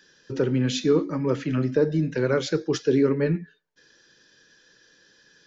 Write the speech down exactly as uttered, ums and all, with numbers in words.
determinació amb la finalitat d'integrar-se posteriorment